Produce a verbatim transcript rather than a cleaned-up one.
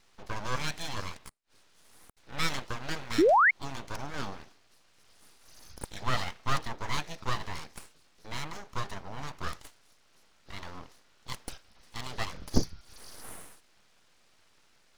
Favorito medio por norma, uno por uno, igual a cuatro por x cuadrado, menos cuatro por uno, cuatro, menos uno. Ya está, ya no tenemos.